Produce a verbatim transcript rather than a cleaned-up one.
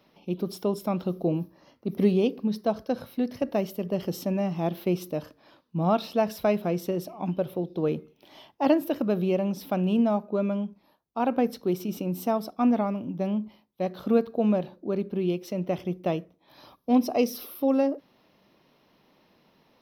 het tot stilstand gekom. Die projek moes tagtig vloedgeteisterde gesinne hervestig, maar slegs vyf huise is amper voltooi. Ernstige beweringe van nie nakoming, arbeidskwessies en selfs aanranding wek groot kommer oor die projek se integriteit. Ons eis volle